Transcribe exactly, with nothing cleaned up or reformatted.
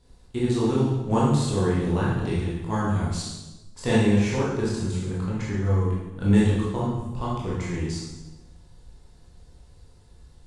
It is a little one-story dilapidated farmhouse, standing a short distance from the country road amid a clump of poplar trees.